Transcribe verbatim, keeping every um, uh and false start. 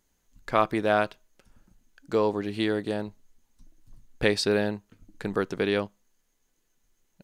copy that, go over to here again, paste it in, convert the video.